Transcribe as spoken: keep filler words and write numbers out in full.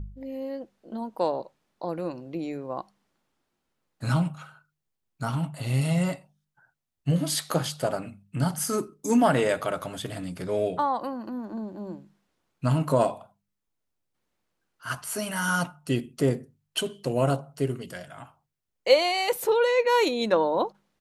えー、なんかあるん理由は？なん、なん、えー、もしかしたら夏生まれやからかもしれへんねんけど、あ、うんうんうんうん。なんか、暑いなーって言って、ちょっと笑ってるみたいな。えー、それがいいの？